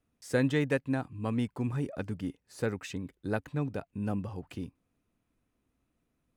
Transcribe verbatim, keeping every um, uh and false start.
ꯁꯟꯖꯢ ꯗꯠꯅ ꯃꯃꯤ ꯀꯨꯝꯍꯩ ꯑꯗꯨꯒꯤ ꯁꯔꯨꯛꯁꯤꯡ ꯂꯈꯅꯧꯗ ꯅꯝꯕ ꯍꯧꯈꯤ꯫